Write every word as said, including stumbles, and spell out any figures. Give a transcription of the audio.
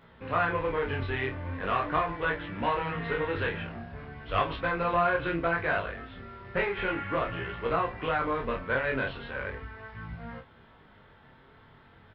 Time of emergency in our complex modern civilization. Some spend their lives in back alleys. Patient drudges without glamour but very necessary.